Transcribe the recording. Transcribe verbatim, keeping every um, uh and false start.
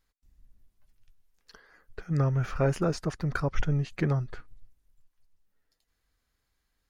Der Name Freisler ist auf dem Grabstein nicht genannt.